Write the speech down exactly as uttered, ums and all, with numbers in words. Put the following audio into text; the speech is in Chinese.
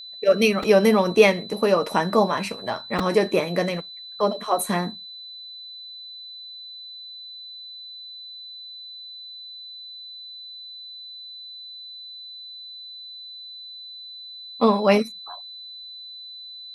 有那种有那种店会有团购嘛什么的，然后就点一个那种购的套餐。嗯，我也。